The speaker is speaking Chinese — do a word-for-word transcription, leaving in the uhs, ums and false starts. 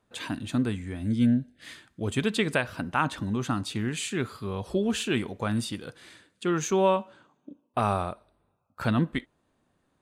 产生的原因，我觉得这个在很大程度上其实是和忽视有关系的。就是说，呃，可能比